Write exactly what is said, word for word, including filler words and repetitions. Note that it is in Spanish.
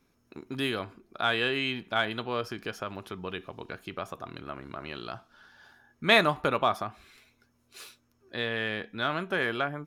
Digo, ahí, ahí, ahí no puedo decir que sea mucho el boricua, porque aquí pasa también la misma mierda. Menos, pero pasa. Eh, nuevamente, la gente